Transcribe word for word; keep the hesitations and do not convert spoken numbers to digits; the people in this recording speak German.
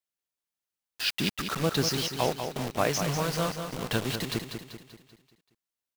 Stieb kümmerte sich auch um Waisenhäuser und unterrichtete